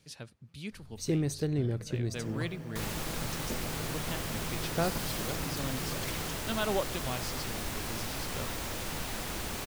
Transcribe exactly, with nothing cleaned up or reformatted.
всеми остальными активностями. Так.